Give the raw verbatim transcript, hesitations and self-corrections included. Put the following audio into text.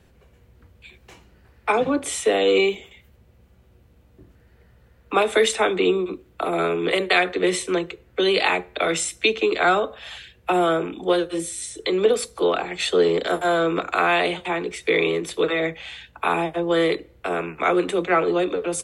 I would say my first time being um, an activist and like really act or speaking out um, was in middle school, actually. Um, I had an experience where I went, um, I went to a predominantly white middle school.